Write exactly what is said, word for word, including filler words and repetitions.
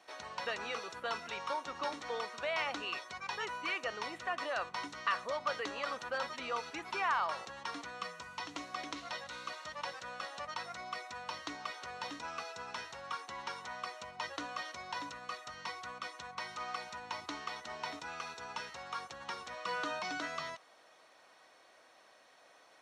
danilo sample ponto com ponto br. Nos siga no Instagram, arroba Danilo Sample Oficial.